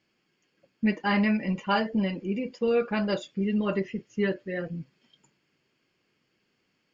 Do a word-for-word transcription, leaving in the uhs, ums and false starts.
Mit einem enthaltenen Editor kann das Spiel modifiziert werden.